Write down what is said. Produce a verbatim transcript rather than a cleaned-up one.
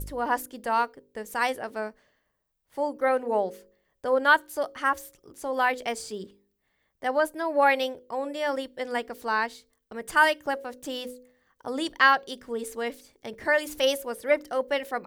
to a husky dog the size of a full-grown wolf, though not so, half so large as she. There was no warning, only a leap in like a flash, a metallic clip of teeth, a leap out equally swift, and Curly's face was ripped open from